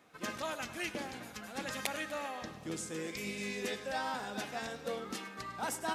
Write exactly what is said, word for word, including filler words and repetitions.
Y a todas las clicas, dale chaparrito. Yo seguiré trabajando hasta